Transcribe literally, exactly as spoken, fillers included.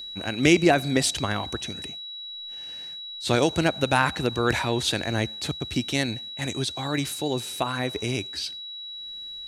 and maybe I've missed my opportunity. So I opened up the back of the birdhouse and, and I took a peek in, and it was already full of five eggs.